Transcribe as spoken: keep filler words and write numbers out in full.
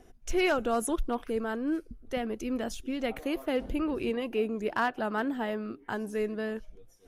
Theodor sucht noch jemanden, der mit ihm das Spiel der Krefeld Pinguine gegen die Adler Mannheim ansehen will.